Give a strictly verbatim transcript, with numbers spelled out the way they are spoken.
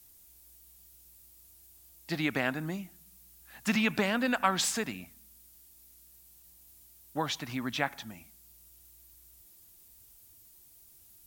Did he abandon me? Did he abandon our city? Worse, did he reject me?